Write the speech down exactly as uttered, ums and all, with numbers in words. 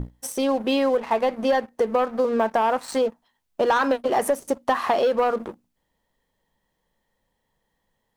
سي وبي والحاجات ديت برضو ما تعرفش العامل الاساسي بتاعها ايه برضو.